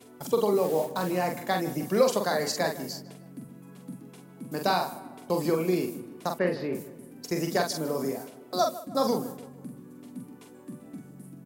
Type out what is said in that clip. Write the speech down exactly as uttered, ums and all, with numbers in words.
Αυτό το λόγο, αν η ΑΕΚ κάνει διπλό στο Καραϊσκάκης, μετά το βιολί θα παίζει στη δικιά της μελωδία. Αλλά να δούμε.